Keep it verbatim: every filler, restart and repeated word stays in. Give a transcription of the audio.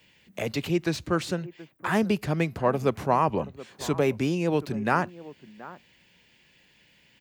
educate this person, I'm becoming part of the problem. So by being able to not